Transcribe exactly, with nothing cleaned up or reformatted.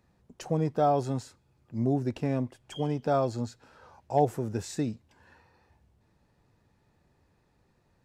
twenty thousandths, move the cam to twenty thousandths off of the seat.